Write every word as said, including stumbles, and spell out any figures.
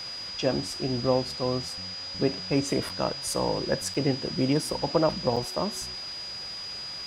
gems in Brawl Stars with Paysafe card. So let's get into the video. So open up Brawl Stars.